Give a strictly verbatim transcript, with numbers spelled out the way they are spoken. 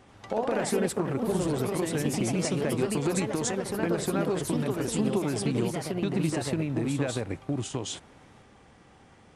Operaciones con recursos de procedencia ilícita y otros delitos relacionados con el presunto desvío y utilización indebida de recursos